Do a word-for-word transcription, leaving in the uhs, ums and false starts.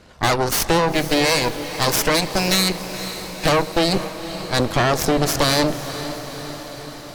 I will still give thee aid. I'll strengthen thee, help thee, and cause thee to stand